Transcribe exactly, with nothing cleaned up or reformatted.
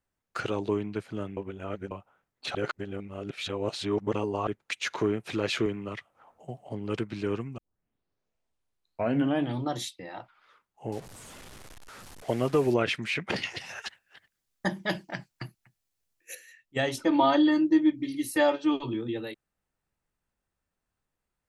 Kral oyunda falan da böyle abi. Çayak biliyorum, Alif Şavasyo, buralar küçük oyun, flash oyunlar. O- onları biliyorum da. Aynen aynen onlar işte ya. O ona da bulaşmışım. Ya işte mahallende bir bilgisayarcı oluyor ya da